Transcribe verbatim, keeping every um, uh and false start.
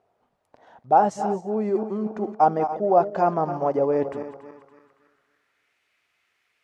basi huyu mtu amekuwa kama mmoja wetu.